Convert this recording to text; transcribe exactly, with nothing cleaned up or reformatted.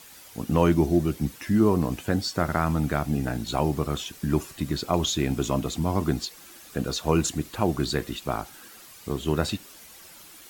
und neu gehobelten Türen und Fensterrahmen gaben ihnen ein sauberes, luftiges Aussehen, besonders morgens, wenn das Holz mit Tau gesättigt war, so dass sie